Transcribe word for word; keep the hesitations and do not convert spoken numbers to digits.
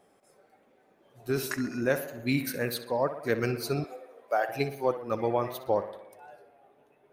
This left Weeks and Scott Clemmensen battling for the number one spot.